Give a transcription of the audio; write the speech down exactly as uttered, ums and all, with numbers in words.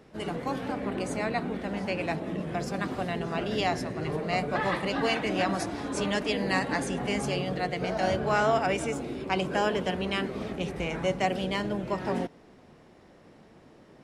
De los costos, porque se habla justamente que las personas con anomalías o con enfermedades poco frecuentes, digamos, si no tienen una asistencia y un tratamiento adecuado, a veces al Estado le terminan este, determinando un costo muy